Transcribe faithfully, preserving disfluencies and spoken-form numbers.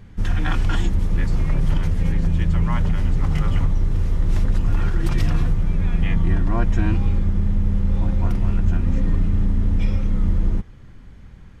Turn out, mate. This is a right turn. It's a right turn, isn't it, the first one? Yeah. Yeah, right turn.